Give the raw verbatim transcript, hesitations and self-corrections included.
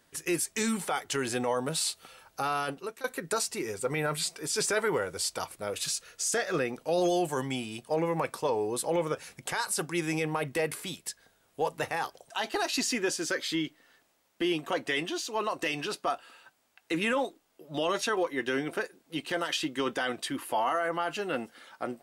Its, its ooh factor is enormous. And look, look how dusty it is. I mean, I'm just, it's just everywhere, this stuff now. It's just settling all over me, all over my clothes, all over the... The cats are breathing in my dead feet. What the hell? I can actually see this as actually being quite dangerous. Well, not dangerous, but if you don't monitor what you're doing with it, you can actually go down too far, I imagine, and, and